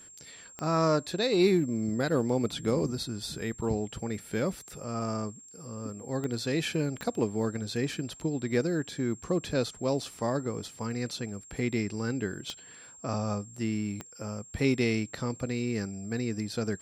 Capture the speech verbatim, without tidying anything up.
Uh, today, a matter of moments ago, this is April twenty-fifth, uh, an organization, a couple of organizations pulled together to protest Wells Fargo's financing of payday lenders. Uh, the uh, Payday Company and many of these other